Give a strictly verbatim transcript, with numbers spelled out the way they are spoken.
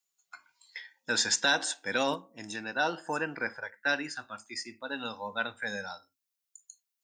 Els estats, però, en general foren refractaris a participar en el govern federal.